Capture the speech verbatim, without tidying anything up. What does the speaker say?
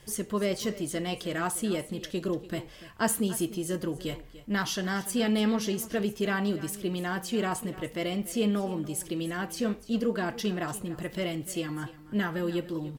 se povećati za neke rase i etničke grupe, a sniziti za druge. Naša nacija ne može ispraviti raniju diskriminaciju i rasne preferencije novom diskriminacijom i drugačijim rasnim preferencijama, naveo je Blum.